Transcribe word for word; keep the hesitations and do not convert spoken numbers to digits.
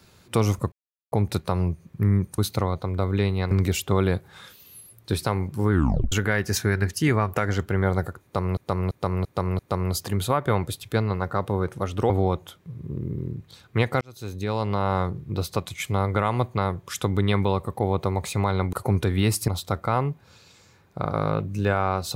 тоже в каком-то там быстрого там давления, что ли. То есть там вы сжигаете свои эн эф ти, и вам также примерно как там, там, там, там, там на стримсвапе он постепенно накапывает ваш дроп. Вот. Мне кажется, сделано достаточно грамотно, чтобы не было какого-то максимально в каком-то весте на стакан для